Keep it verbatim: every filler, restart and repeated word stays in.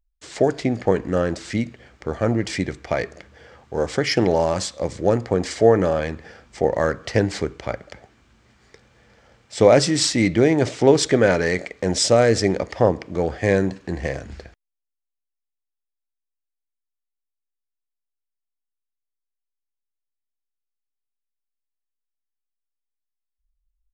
fourteen point nine feet per one hundred feet of pipe, or a friction loss of one point four nine for our ten foot pipe. So as you see, doing a flow schematic and sizing a pump go hand in hand.